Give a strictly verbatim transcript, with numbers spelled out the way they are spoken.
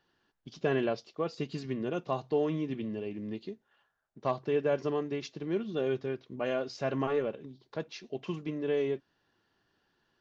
İki tane lastik var. sekiz bin lira. Tahta on yedi bin lira elimdeki. Tahtayı da her zaman değiştirmiyoruz da evet evet bayağı sermaye var. Kaç? otuz bin liraya